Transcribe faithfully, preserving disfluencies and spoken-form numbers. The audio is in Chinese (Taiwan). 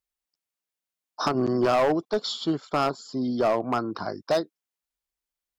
朋友的說法是有問題的